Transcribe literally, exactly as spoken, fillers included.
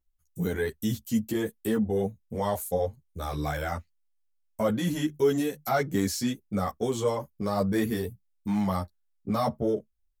nwere ikike ịbụ nwafọ n'ala ya. Ọ dịghị onye a ga-esi na ụzọ na-adịghị mma napụ